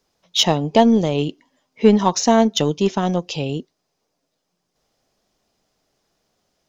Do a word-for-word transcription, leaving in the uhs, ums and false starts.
長庚理勸學生早啲返屋企